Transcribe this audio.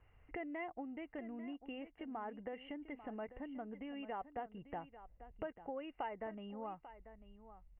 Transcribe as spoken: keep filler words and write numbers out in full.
कन्नै उंदे कानूनी केस च मार्गदर्शन ते समर्थन मंगदे होई राबता कीता, पर कोई फायदा नहीं हुआ।